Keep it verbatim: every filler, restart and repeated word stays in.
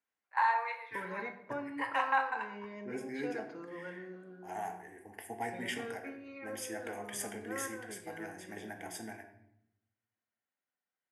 Ah oui, je vois. Ah, mais faut, faut pas être méchant quand même. Même si un peu- en plus ça peut blesser et tout, c'est pas bien. T'imagines la personne, elle,